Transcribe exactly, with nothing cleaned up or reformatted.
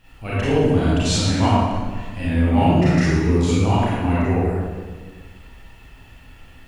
I told the man to send him up, and in a moment or two there was a knock at my door.